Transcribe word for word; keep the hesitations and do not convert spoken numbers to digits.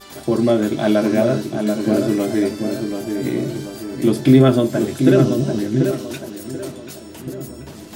forma de alargada, alargada, por eso lo hace, por eso lo hace, eh, los climas son tan extremos, ¿no?